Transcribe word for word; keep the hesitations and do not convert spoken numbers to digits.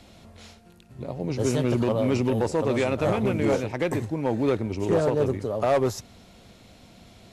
لا هو مش مش, مش بالبساطه دي. انا اتمنى ان يعني الحاجات دي تكون موجوده لكن مش بالبساطه دي. اه بس